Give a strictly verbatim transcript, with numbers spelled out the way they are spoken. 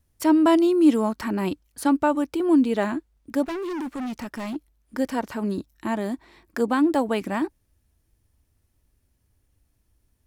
चाम्बानि मिरुआव थानाय चम्पाबती मन्दिरा गोबां हिन्दुफोरनि थाखाय गोथार थावनि आरो गोबां दावबायग्रा